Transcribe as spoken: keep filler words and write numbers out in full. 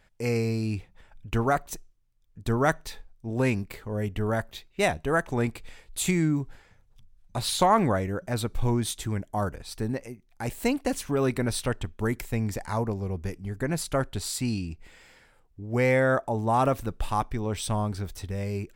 a direct direct link or a direct yeah direct link to a songwriter as opposed to an artist. And I think that's really going to start to break things out a little bit, and you're going to start to see where a lot of the popular songs of today